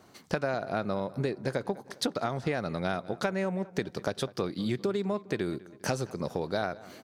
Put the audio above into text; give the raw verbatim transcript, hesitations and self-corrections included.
ただあのでだからここちょっとアンフェアなのが、お金を持ってるとかちょっとゆとり持ってる家族の方が